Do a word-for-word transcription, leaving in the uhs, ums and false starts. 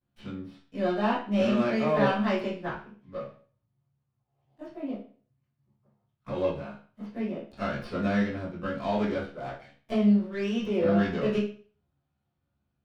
You know that name like, that you oh, found, how you take it off. But that's pretty good. I love that. That's pretty good. All right, so now you're going to have to bring all the guests back. And redo. And redo it.